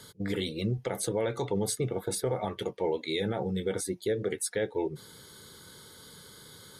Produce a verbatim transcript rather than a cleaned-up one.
Green pracoval jako pomocný profesor antropologie na Univerzitě Britské Kolumbie.